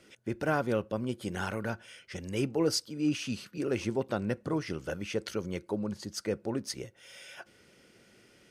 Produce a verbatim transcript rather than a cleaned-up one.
Vyprávěl paměti národa, že nejbolestivější chvíle života neprožil ve vyšetřovně komunistické policie